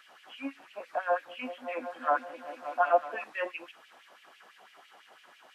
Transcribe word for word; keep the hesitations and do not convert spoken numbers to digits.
cheesecake, uh, cheesecake, uh, uh, food menu.